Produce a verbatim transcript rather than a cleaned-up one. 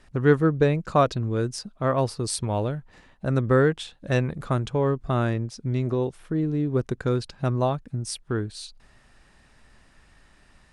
The riverbank cottonwoods are also smaller, and the birch and contour pines mingle freely with the coast hemlock and spruce.